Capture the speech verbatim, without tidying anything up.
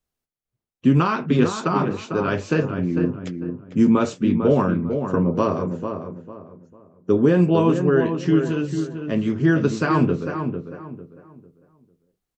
Do not be astonished that I said to you, you must be born from above. The wind blows where it chooses, and you hear the sound of it,